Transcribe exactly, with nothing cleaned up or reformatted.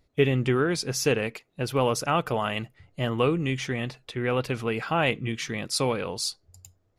It endures acidic, as well as alkaline, and low-nutrient to relatively high-nutrient soils.